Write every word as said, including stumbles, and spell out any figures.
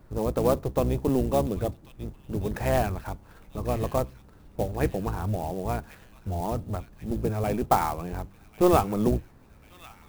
แต่ว่าแต่ว่าตอนนี้คุณลุงก็เหมือนกับอยู่บนแคร่นะครับแล้วก็แล้วก็ผมให้ผมมาหาหมอบอกว่าหมอแบบลุงเป็นอะไรหรือเปล่าอะไรครับช่วงหลังเหมือนลุง